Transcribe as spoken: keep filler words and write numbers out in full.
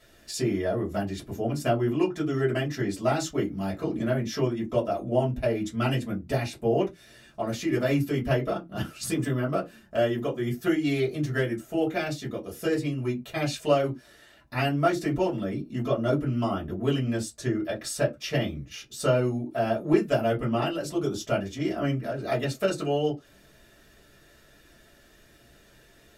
C E O of Vantage Performance. Now, we've looked at the rudimentaries last week, Michael. You know, ensure that you've got that one-page management dashboard on a sheet of A three paper, I seem to remember. Uh, you've got the three-year integrated forecast, you've got the thirteen-week cash flow, and most importantly, you've got an open mind, a willingness to accept change. So uh, with that open mind, let's look at the strategy. I mean, I guess, first of all,